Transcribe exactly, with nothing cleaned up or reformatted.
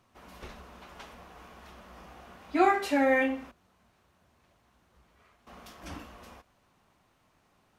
Your turn.